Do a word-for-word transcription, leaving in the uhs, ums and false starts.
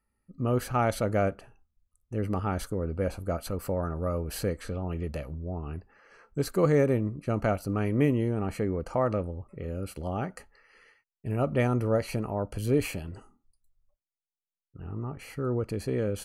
most highest I got, there's my high score. The best I've got so far in a row was six, because I only did that one. Let's go ahead and jump out to the main menu, and I'll show you what hard level is like. In an up-down direction or position. Now, I'm not sure what this is.